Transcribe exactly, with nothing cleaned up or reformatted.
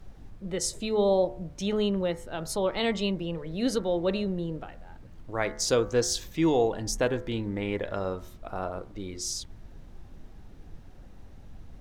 this fuel dealing with um, solar energy and being reusable, what do you mean by that? Right. So this fuel, instead of being made of uh, these